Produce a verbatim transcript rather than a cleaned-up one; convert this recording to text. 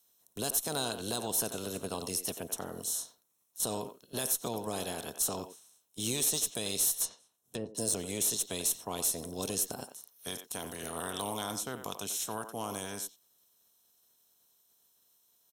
let's kind of level set a little bit on these different terms. So let's go right at it. So usage-based business or usage-based pricing, what is that? It can be a very long answer, but the short one is